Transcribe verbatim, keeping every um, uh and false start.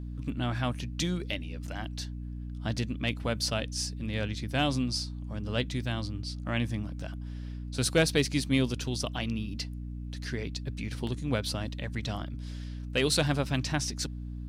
wouldn't know how to do any of that. I didn't make websites in the early two thousands or in the late two thousands or anything like that. So Squarespace gives me all the tools that I need to create a beautiful looking website every time. They also have a fantastic